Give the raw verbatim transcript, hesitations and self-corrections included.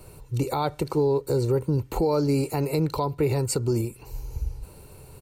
The article is written poorly and incomprehensibly.